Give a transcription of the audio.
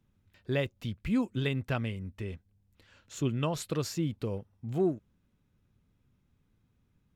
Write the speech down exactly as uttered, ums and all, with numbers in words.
letti più lentamente sul nostro sito w